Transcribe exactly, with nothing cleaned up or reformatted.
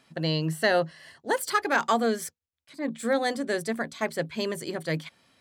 happening. So let's talk about all those, kind of drill into those different types of payments that you have to account